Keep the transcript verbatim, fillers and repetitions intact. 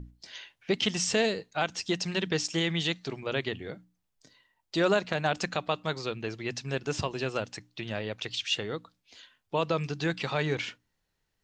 Ve kilise artık yetimleri besleyemeyecek durumlara geliyor. Diyorlar ki hani artık kapatmak zorundayız. Bu yetimleri de salacağız artık. Dünyaya yapacak hiçbir şey yok. Bu adam da diyor ki hayır.